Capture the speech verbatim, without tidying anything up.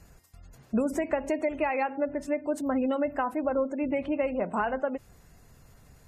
रूस से कच्चे तेल के आयात में पिछले कुछ महीनों में काफी बढ़ोतरी देखी गई है। भारत अब